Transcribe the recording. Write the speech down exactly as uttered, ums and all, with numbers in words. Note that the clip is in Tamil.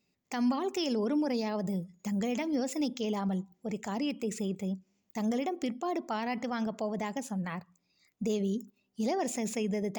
தம் வாழ்க்கையில் ஒரு முறையாவது தங்களிடம் யோசனை கேளாமல் ஒரு காரியத்தை செய்து தங்களிடம் பிற்பாடு பாராட்டு வாங்கப் போவதாக சொன்னார். தேவி, இளவரசர் செய்தது